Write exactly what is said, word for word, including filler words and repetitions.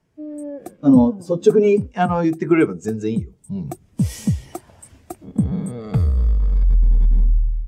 あの率直にあの言ってくれれば全然いいよ。うん